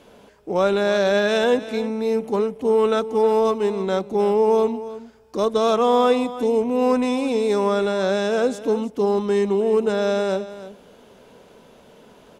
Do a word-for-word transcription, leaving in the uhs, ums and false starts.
ولكني قلت لكم إنكم قد رأيتموني ولستم تؤمنون.